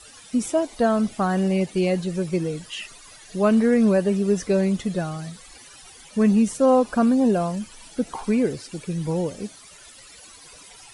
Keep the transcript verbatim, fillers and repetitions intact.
He sat down finally at the edge of a village, wondering whether he was going to die, when he saw coming along the queerest-looking boy.